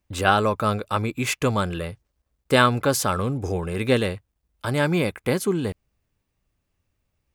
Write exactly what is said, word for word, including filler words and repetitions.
ज्या लोकांक आमी इश्ट मानले ते आमकां सांडून भोंवडेर गेले आनी आमी एकटेच उरले.